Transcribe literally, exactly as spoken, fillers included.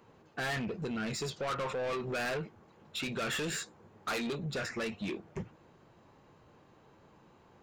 And the nicest part of all, well, she gushes, I look just like you.